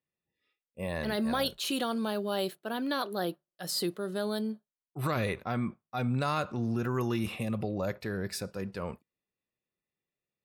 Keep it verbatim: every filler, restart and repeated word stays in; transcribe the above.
And, and I and might I, cheat on my wife, but I'm not like a supervillain. Right. I'm I'm not literally Hannibal Lecter, except I don't